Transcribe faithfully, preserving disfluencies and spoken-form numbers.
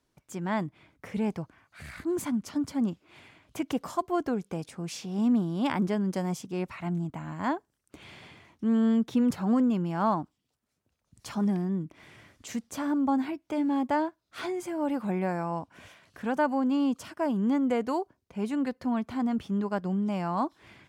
했지만 그래도 항상 천천히, 특히 커브 돌 때 조심히 안전운전하시길 바랍니다. 음, 김정훈 님이요. 저는 주차 한번 할 때마다 한 세월이 걸려요. 그러다 보니 차가 있는데도 대중교통을 타는 빈도가 높네요.